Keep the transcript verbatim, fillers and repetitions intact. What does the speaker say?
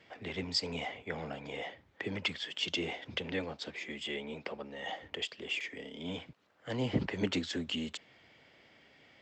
내림생에 용랑에 페미틱스 지대 됨된과 접수제 인 더번에 되실래슈이 아니 페미틱스기